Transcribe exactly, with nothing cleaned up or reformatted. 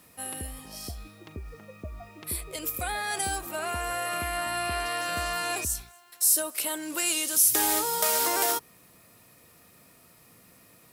in front of us. So can we just stop?